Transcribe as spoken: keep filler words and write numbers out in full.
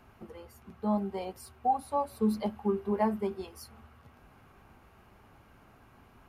Londres, donde expuso sus esculturas de yeso.